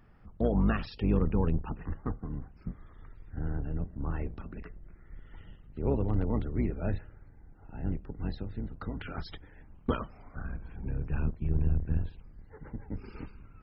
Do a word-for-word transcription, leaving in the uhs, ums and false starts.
or mass to your adoring public? Ah, they're not my public. You're the one they want to read about. I only put myself in for contrast. Well, I've no doubt you know best.